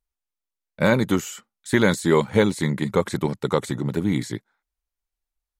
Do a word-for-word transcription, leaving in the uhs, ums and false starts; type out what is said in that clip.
Äänitys Silencio Helsinki kaksituhattakaksikymmentäviisi.